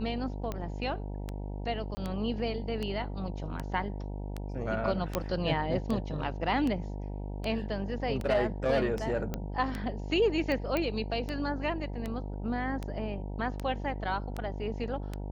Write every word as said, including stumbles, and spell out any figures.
menos población, pero con un nivel de vida mucho más alto, claro, y con oportunidades mucho más grandes. Entonces ahí te das cuenta, ¿cierto? Ah, sí, dices, oye, mi país es más grande, tenemos más, eh, más fuerza de trabajo, por así decirlo,